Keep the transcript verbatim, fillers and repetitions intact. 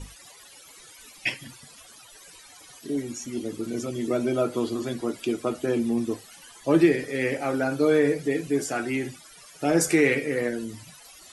Uy, sí, los lunes son igual de latosos en cualquier parte del mundo. Oye, eh, hablando de, de- de salir, sabes que eh,